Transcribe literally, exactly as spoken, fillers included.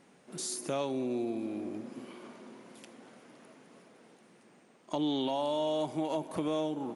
استووا الله أكبر.